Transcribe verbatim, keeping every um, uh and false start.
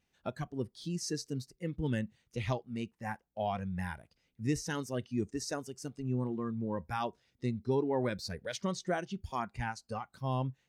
a couple of key systems to implement to help make that automatic. If this sounds like you, if this sounds like something you want to learn more about, then go to our website, restaurant strategy podcast dot com